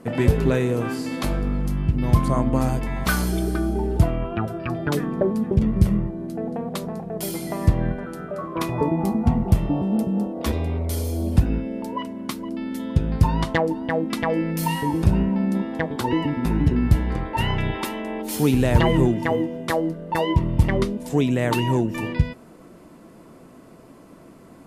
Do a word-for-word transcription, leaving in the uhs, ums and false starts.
The big players, you know what I'm talking about? Free Larry Hoover. Free Larry Hoover.